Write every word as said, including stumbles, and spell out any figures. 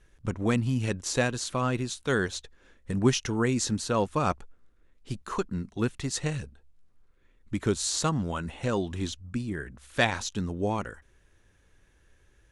But when he had satisfied his thirst and wished to raise himself up, he couldn't lift his head, because someone held his beard fast in the water.